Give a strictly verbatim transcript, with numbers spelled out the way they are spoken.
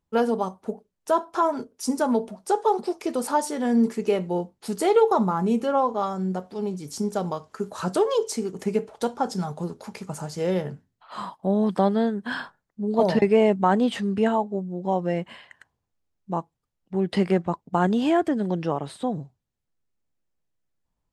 그래서 막 복잡한, 진짜 뭐 복잡한 쿠키도 사실은 그게 뭐 부재료가 많이 들어간다 뿐이지, 진짜 막 그 과정이 지- 되게 복잡하진 않거든, 쿠키가 사실. 어, 나는 뭔가 어, 되게 많이 준비하고 뭐가 왜 막 뭘 되게 막 많이 해야 되는 건 줄 알았어.